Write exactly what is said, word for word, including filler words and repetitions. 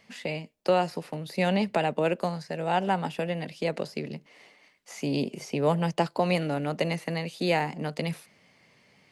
todas sus funciones para poder conservar la mayor energía posible. Si, si vos no estás comiendo, no tenés energía, no tenés